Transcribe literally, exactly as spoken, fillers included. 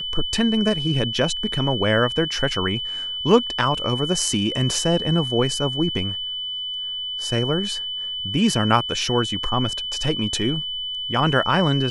pretending that he had just become aware of their treachery, looked out over the sea and said in a voice of weeping, "Sailors, these are not the shores you promised to take me to. Yonder island is